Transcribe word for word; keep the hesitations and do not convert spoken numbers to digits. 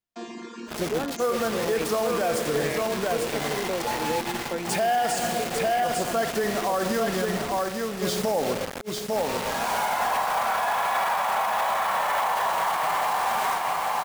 to determine its own destiny, its own destiny. Task, task affecting our union, our union moves forward, moves forward.